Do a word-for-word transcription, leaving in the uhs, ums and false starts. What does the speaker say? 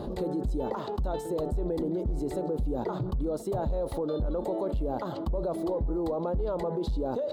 Kajitia, tax set, Semene is a Sebefia, the Osea hair for an Okokotria, Boga for Brew, Amania Mabishia.